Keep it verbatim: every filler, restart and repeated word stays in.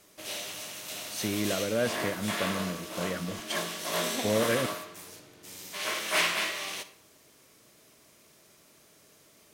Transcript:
Sí, la verdad es que a mí también me gustaría mucho. Por,